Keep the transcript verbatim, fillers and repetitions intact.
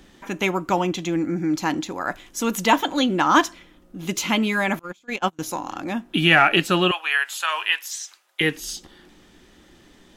that they were going to do an Mm-hmm ten tour. So it's definitely not the ten year anniversary of the song. Yeah, it's a little weird. So it's, it's,